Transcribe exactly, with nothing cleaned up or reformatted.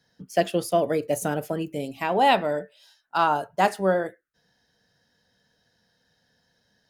sexual assault rate, that's not a funny thing. However, uh, that's where